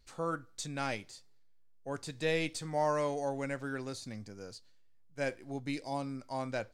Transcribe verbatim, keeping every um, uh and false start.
heard tonight or today, tomorrow, or whenever you're listening to this, that will be on, on that